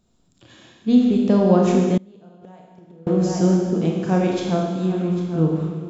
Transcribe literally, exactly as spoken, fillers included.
Leaf litter was recently applied to the roof zone to encourage healthy roof growth.